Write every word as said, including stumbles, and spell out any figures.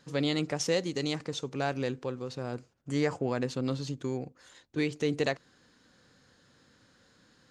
Venían en cassette y tenías que soplarle el polvo, o sea, llegué a jugar eso, no sé si tú tuviste interacción.